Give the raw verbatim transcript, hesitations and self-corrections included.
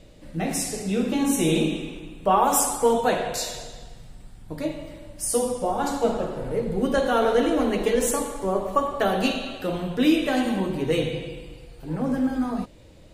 Next, you can say past perfect. Okay. So past perfect ಅಂದ್ರೆ ಭೂತಕಾಲದಲ್ಲಿ ಒಂದು ಕೆಲಸ perfect ಆಗಿ ಕಂಪ್ಲೀಟ್ ಆಗಿ ಹೋಗಿದೆ ಅನ್ನೋದನ್ನ ನಾವು